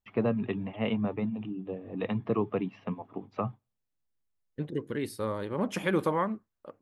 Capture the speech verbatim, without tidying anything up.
مش كده النهائي ما بين ال- الانتر وباريس المفروض صح؟ انتر وباريس، اه يبقى ماتش حلو طبعا.